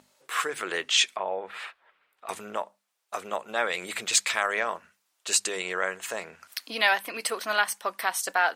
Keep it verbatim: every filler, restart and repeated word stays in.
privilege of of not of not knowing. You can just carry on, just doing your own thing. You know, I think we talked on the last podcast about